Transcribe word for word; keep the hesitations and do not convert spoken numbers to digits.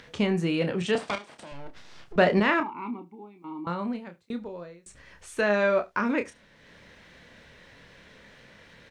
Kenzie, and it was just fun. But now I'm a boy mom. I only have two boys, so I'm excited.